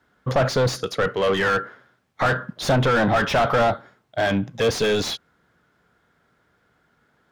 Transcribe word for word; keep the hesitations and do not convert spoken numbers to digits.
plexus that's right below your heart center and heart chakra, and this is